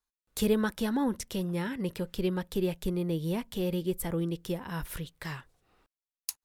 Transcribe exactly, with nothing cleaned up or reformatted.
Kĩrĩma kĩa Mount Kenya nĩkĩo kĩrĩma kĩrĩa kĩnene gĩa kerĩ gĩtarũ-inĩ kĩa Afrika.